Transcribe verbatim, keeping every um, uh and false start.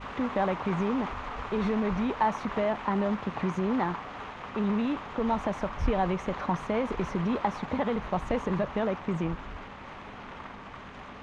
tout faire la cuisine. Et je me dis, ah super, un homme qui cuisine. Et lui commence à sortir avec cette Française et se dit, ah super, elle est française, elle va faire la cuisine.